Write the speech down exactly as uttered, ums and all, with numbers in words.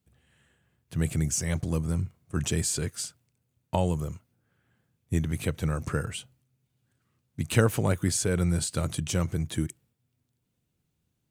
to make an example of them for J six. All of them need to be kept in our prayers. Be careful, like we said in this, not to jump into